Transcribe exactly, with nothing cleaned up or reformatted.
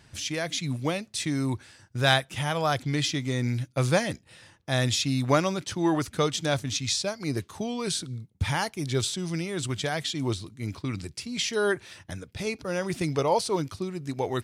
She actually went to that Cadillac Michigan event, and she went on the tour with Coach Neff, and she sent me the coolest package of souvenirs, which actually was included the T-shirt and the paper and everything, but also included the, what were